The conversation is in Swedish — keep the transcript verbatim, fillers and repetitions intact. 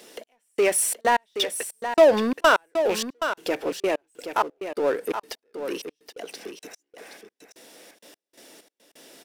S C slash sommar och kika på deras outdoor utbud helt fritt.